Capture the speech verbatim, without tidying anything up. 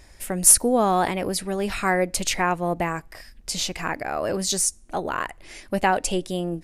from school, and it was really hard to travel back to Chicago. It was just a lot without taking